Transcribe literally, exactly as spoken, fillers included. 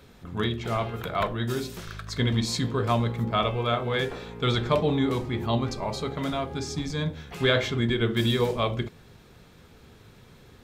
Great job with the outriggers. It's going to be super helmet compatible that way. There's a couple new Oakley helmets also coming out this season. We actually did a video of the